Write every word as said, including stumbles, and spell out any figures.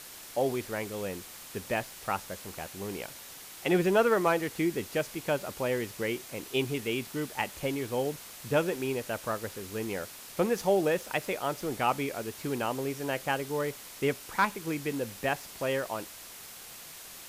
always wrangle in the best prospects from Catalonia. And it was another reminder, too, that just because a player is great and in his age group at ten years old doesn't mean that that progress is linear. From this whole list, I'd say Ansu and Gabi are the two anomalies in that category. They have practically been the best player on